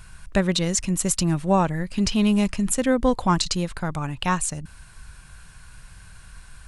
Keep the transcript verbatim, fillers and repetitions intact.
beverages consisting of water containing a considerable quantity of carbonic acid.